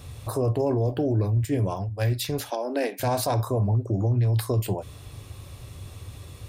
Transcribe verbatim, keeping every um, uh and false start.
可多罗杜棱郡王，为清朝内扎萨克蒙古翁牛特左。